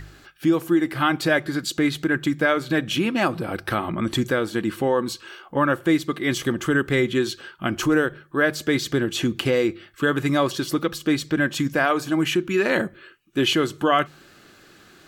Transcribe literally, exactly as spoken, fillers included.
Feel free to contact us at spacespinner two thousand at gmail dot com on the two thousand eighty forums or on our Facebook, Instagram, and Twitter pages. On Twitter, we're at spacespinner two K. For everything else, just look up Spacespinner two thousand and we should be there. This show is brought